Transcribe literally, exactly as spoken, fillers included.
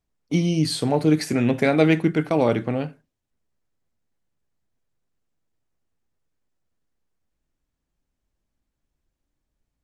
Isso, maltodextrina. Não tem nada a ver com hipercalórico, né?